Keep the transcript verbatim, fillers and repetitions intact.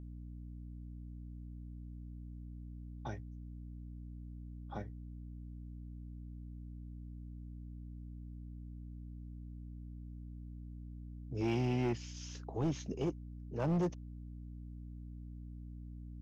はい。はい。ええ、すごいっすね。え、なんで